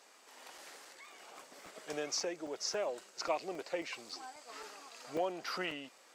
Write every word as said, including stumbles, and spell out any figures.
And then Sago itself has got limitations. One tree